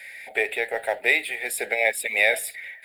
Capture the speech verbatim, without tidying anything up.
Aqui é que eu acabei de receber um S M S